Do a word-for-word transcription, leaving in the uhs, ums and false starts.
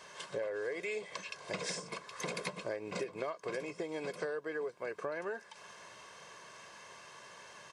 Alrighty, I did not put anything in the carburetor with my primer.